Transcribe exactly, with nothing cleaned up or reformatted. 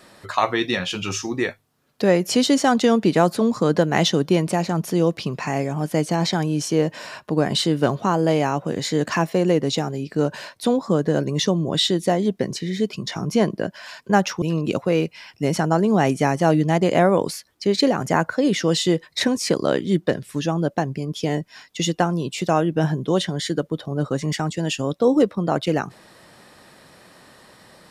咖啡店甚至书店。对，其实像这种比较综合的买手店加上自有品牌，然后再加上一些不管是文化类啊或者是咖啡类的这样的一个综合的零售模式，在日本其实是挺常见的。那楚定也会联想到另外一家叫 United Arrows， 其实这两家可以说是撑起了日本服装的半边天，就是当你去到日本很多城市的不同的核心商圈的时候，都会碰到这两